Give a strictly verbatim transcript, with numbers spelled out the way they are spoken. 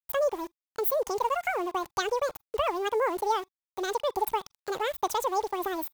Started eagerly, and soon came to the little cauldron where down he went, burrowing like a mole into the earth. The magic root did its work, and at last the treasure lay before his eyes.